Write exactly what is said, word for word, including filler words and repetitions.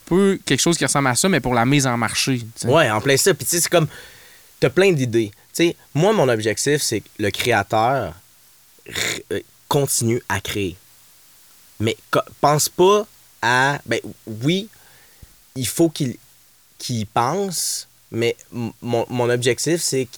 peu quelque chose qui ressemble à ça, mais pour la mise en marché. T'sais. Ouais, en plein ça. Puis tu sais, c'est comme, t'as plein d'idées. Tu sais, moi, mon objectif, c'est que le créateur r- continue à créer. Mais co- pense pas à... Ben oui, il faut qu'il, qu'il pense, mais mon, mon objectif, c'est